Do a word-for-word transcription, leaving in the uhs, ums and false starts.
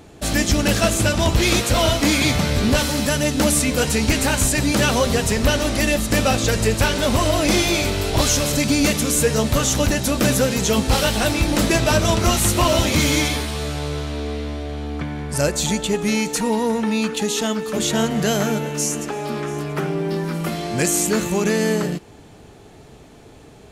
به جون خستم و بیتابی نبودنت مصیبت یه ترس بی نهایت منو گرفته وحشت تنهایی آشفتگی تو صدام کاش خودتو بذاری جام فقط همین مونده برام رسوایی زجری که بی تو میکشم کشنده است مثل خوره